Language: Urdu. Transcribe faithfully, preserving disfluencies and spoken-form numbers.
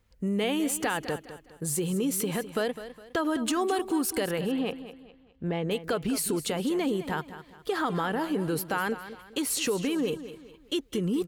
نئے اسٹارٹ اپ ذہنی صحت پر توجہ مرکوز کر رہے ہیں! میں نے کبھی سوچا ہی نہیں تھا کہ ہمارا ہندوستان اس شعبے میں اتنی